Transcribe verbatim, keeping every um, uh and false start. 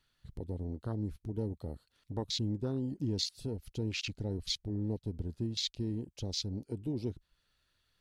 podarunkami w pudełkach. Boxing Day jest w części krajów wspólnoty brytyjskiej czasem dużych